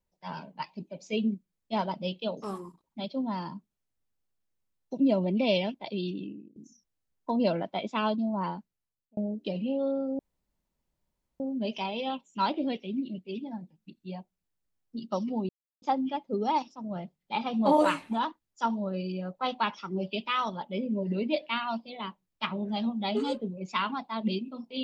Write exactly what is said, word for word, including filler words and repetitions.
uh, bạn thực tập sinh, nhưng mà bạn đấy kiểu ờ. nói chung là cũng nhiều vấn đề lắm, tại vì không hiểu là tại sao nhưng mà uh, kiểu như mấy cái uh, nói thì hơi tế nhị một tí nhưng mà bị uh, bị có mùi chân các thứ ấy, xong rồi lại hay ngồi quạt nữa, xong rồi uh, quay quạt thẳng về phía tao, và bạn đấy thì ngồi đối diện tao, thế là cả một ngày hôm đấy ngay từ buổi sáng mà tao đến công ty